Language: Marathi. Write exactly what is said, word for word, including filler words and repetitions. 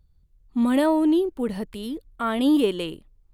म्हणउनि पुढती आणियेले।